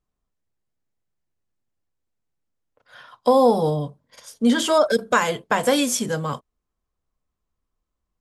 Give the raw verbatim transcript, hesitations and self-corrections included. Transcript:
哦，你是说呃摆摆在一起的吗？